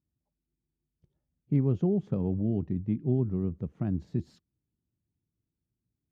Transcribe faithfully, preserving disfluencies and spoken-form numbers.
He was also awarded the Order of the Franciscan